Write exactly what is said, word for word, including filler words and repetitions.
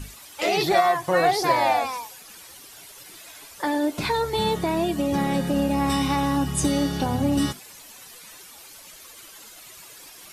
Asia Versus. Oh, tell me, baby, why did I have to fall in?